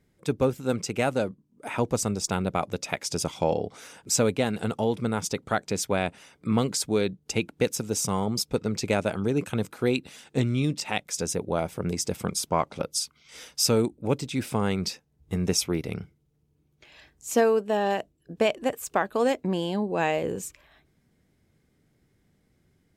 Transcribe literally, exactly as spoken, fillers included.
do both of them together help us understand about the text as a whole? So again, an old monastic practice where monks would take bits of the Psalms, put them together, and really kind of create a new text, as it were, from these different sparklets. So what did you find in this reading? So the bit that sparkled at me was